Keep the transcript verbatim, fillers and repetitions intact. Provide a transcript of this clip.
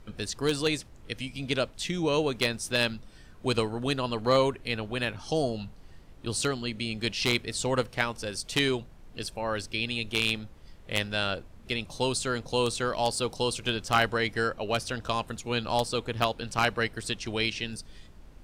Memphis Grizzlies. If you can get up two oh against them with a win on the road and a win at home, you'll certainly be in good shape. It sort of counts as two as far as gaining a game and uh, getting closer and closer, also closer to the tiebreaker. A Western Conference win also could help in tiebreaker situations.